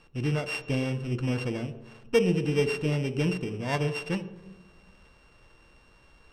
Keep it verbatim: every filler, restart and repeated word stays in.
They do not stand for the commercial line, but neither do they stand against it with all their strength.